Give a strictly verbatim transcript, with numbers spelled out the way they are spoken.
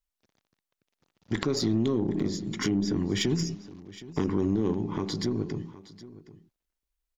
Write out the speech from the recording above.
Because you know its dreams and wishes, and will know how to deal with them.